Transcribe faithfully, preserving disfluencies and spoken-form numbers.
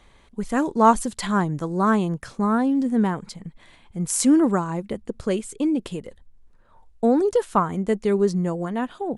Without loss of time, the lion climbed the mountain and soon arrived at the place indicated, only to find that there was no one at home.